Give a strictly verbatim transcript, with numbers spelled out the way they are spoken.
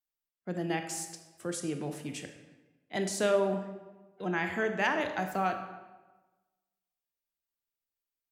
for the next foreseeable future. And so when I heard that, I thought,